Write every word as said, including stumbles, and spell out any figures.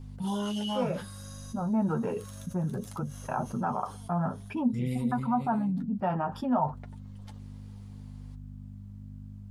で、粘土で全部作って、あとなんかあのピンチ洗濯ばさみみたいな木の